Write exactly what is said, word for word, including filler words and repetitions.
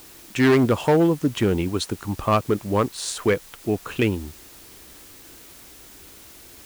During the whole of the journey was the compartment once swept or clean.